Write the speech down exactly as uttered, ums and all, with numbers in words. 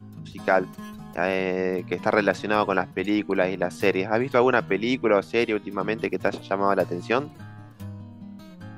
musical eh, que está relacionado con las películas y las series. ¿Has visto alguna película o serie últimamente que te haya llamado la atención?